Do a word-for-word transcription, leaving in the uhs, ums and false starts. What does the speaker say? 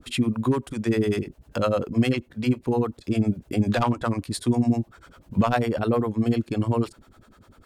she would go to the uh, milk depot in, in downtown Kisumu, buy a lot of milk and all